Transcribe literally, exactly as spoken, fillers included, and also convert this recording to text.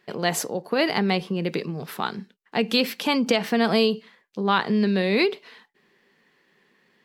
it less awkward and making it a bit more fun. A gift can definitely lighten the mood.